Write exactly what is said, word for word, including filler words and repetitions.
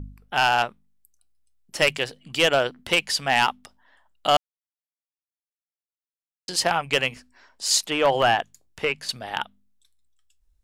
uh, take a get a P I X map. Of, this is how I'm going to steal that P I X map.